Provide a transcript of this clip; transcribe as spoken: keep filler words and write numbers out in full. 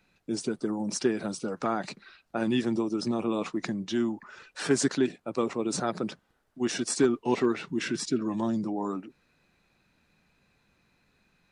is that their own state has their back. And even though there's not a lot we can do physically about what has happened, we should still utter it, we should still remind the world.